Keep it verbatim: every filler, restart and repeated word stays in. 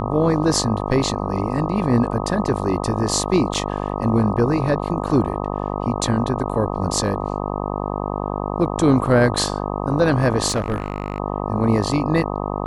The boy listened patiently and even attentively to this speech, and when Billy had concluded, he turned to the corporal and said, "Look to him, Craggs, and let him have his supper, and when he has eaten it,